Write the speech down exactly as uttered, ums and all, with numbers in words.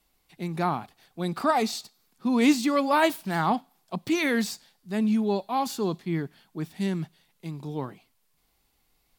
in God. When Christ, who is your life now, appears, then you will also appear with him in glory.